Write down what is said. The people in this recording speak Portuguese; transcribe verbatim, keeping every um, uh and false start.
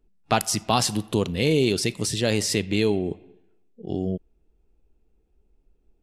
participasse do torneio. Eu sei que você já recebeu o